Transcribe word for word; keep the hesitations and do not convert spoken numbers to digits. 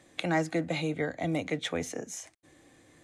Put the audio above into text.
recognize good behavior and make good choices.